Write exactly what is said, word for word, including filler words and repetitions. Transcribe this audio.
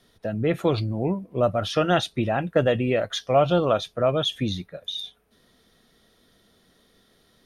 També fos nul, la persona aspirant quedaria exclosa de les proves físiques.